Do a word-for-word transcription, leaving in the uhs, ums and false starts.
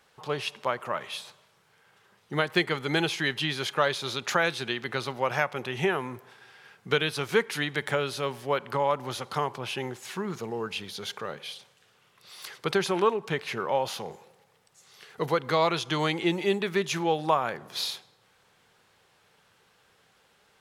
accomplished by Christ. You might think of the ministry of Jesus Christ as a tragedy because of what happened to him, but it's a victory because of what God was accomplishing through the Lord Jesus Christ. But there's a little picture also of what God is doing in individual lives.